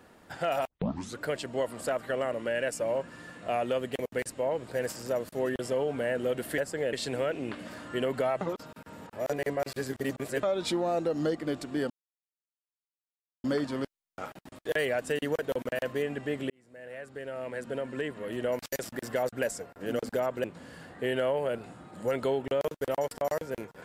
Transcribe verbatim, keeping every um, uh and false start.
Just a country boy from South Carolina, man, that's all. I uh, love the game of baseball. Been playing it since I was four years old, man. Love the fishing and fishing hunting, you know, God. I name my How did you wind up making it to be a major league? Hey, I tell you what though, man, being in the big leagues, man, it has been um has been unbelievable. You know, it's, it's God's blessing. You know, it's God's blessing. You know, and one Gold Glove and All Stars, and